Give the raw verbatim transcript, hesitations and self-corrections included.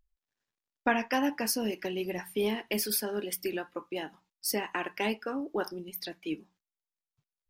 Para cada caso de caligrafía es usado el estilo apropiado, sea arcaico o administrativo.